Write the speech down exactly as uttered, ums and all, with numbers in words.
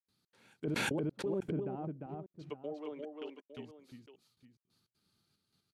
that is willing to adopt, but more willing to kill Jesus.